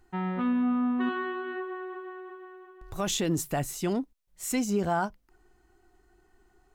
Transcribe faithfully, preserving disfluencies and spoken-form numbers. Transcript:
Prochaine station, Cézira.